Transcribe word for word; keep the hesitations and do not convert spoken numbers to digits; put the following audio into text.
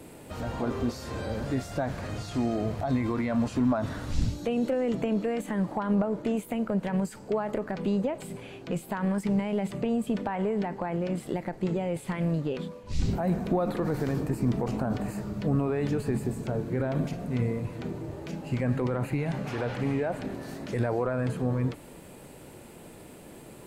la cual pues destaca su alegoría musulmana. Dentro del templo de San Juan Bautista encontramos cuatro capillas. Estamos en una de las principales, la cual es la capilla de San Miguel. Hay cuatro referentes importantes. Uno de ellos es esta gran eh, gigantografía de la Trinidad, elaborada en su momento